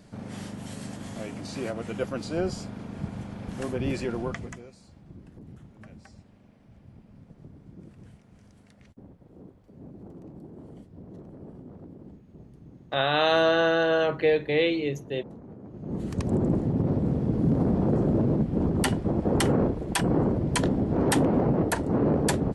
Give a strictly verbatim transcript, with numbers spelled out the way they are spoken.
Now you can see how what the difference is. A little bit easier to work with this than this. Ah, ok, ok, este...